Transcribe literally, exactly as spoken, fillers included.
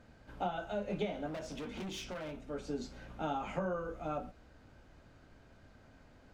Uh, again, a message of his strength versus uh, her uh,